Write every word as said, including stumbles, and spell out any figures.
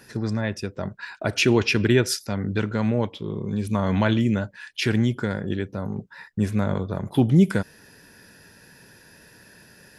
Вы знаете, там, от чего чабрец, там, бергамот, э, не знаю, малина, черника или там, не знаю, там, клубника.